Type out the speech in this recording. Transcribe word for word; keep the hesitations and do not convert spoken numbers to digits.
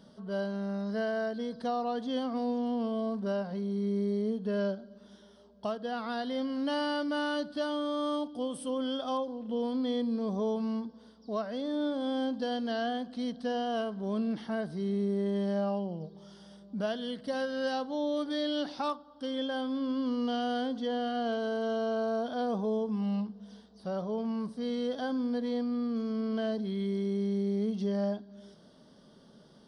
ذلك رجع بعيد قد علمنا ما تنقص الأرض منهم وعندنا كتاب حفيظ بل كذبوا بالحق لما جاءهم فهم في أمر مريج